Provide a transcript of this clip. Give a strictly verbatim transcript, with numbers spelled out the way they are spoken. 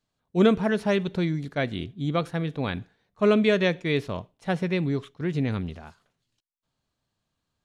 오는 팔월 사일부터 육일까지 이박 삼일 동안 컬럼비아 대학교에서 차세대 무역스쿨을 진행합니다.